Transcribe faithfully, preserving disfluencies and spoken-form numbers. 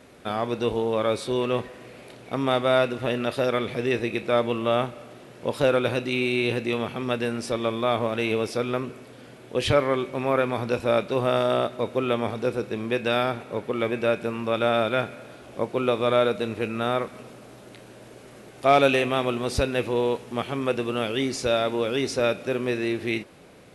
عبده ورسوله أما بعد فإن خير الحديث كتاب الله وخير الهدي هدي محمد صلى الله عليه وسلم وشر الأمور محدثاتها وكل محدثة بدعة وكل بدعة ضلالة وكل ضلالة في النار. قال الإمام المصنف محمد بن عيسى أبو عيسى الترمذي في